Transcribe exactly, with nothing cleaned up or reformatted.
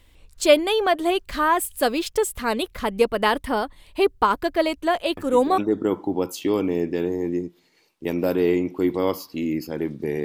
चेन्नईमधले खास चविष्ट स्थानिक खाद्यपदार्थ हे पाककलेतलं एक रोमक grande preoccupazione di, di andare in quei posti sarebbe